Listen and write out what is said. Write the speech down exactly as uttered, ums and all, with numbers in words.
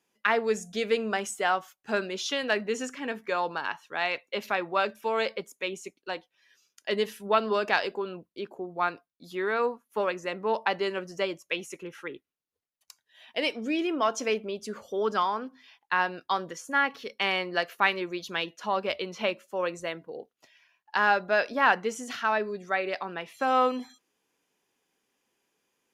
I was giving myself permission. Like, this is kind of girl math, right? If I worked for it, it's basic, like, and if one workout equal equal one euro, for example, at the end of the day, it's basically free. And it really motivated me to hold on um, on the snack and like finally reach my target intake, for example. Uh, but yeah, this is how I would write it on my phone.